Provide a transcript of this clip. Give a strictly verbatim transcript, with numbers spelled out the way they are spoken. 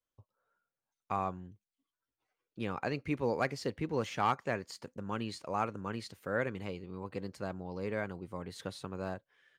Um, you know, I think people, like I said, people are shocked that it's the money's a lot of the money's deferred. I mean, hey, we won't get into that more later. I know we've already discussed some of that.